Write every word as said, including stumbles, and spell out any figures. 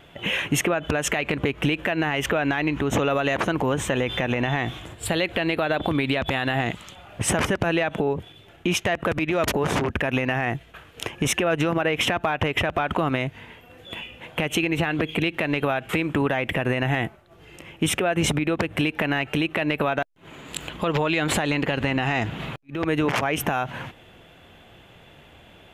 इसके बाद प्लस का आइकन पे क्लिक करना है। इसके बाद नाइन इंटू सोलह वाले ऑप्शन को सेलेक्ट कर लेना है। सेलेक्ट करने के बाद आपको मीडिया पे आना है। सबसे पहले आपको इस टाइप का वीडियो आपको शूट कर लेना है। इसके बाद जो हमारा एक्स्ट्रा पार्ट है, एक्स्ट्रा पार्ट को हमें कैंची के निशान पे क्लिक करने के बाद ट्रिम टू राइट कर देना है। इसके बाद इस वीडियो पे क्लिक करना है। क्लिक करने के बाद और वॉल्यूम साइलेंट कर देना है। वीडियो में जो वॉइस था